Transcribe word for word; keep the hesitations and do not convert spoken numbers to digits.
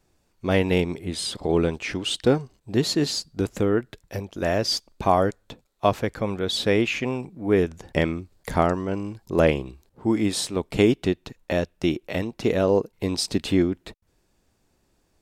My name is Roland Schuster. This is the third and last part of a conversation with M. Carmen Lane, who is located at the N T L Institute.